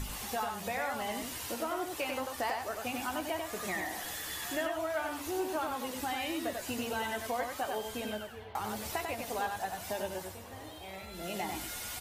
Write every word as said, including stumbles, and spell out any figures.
John Barrowman was on the Scandal set working on a guest appearance. No word on who John will be playing, but T V Line reports that we'll see him on the second to last episode of the season, airing May ninth.